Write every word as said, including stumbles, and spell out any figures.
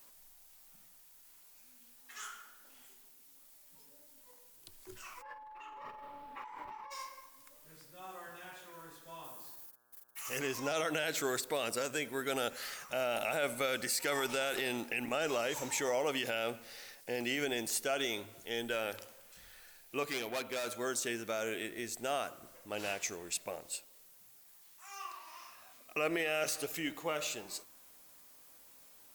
And it's not our natural response. I think we're going to, uh, I have uh, discovered that in, in my life. I'm sure all of you have. And even in studying and uh, looking at what God's Word says about it, it is not my natural response. Let me ask a few questions.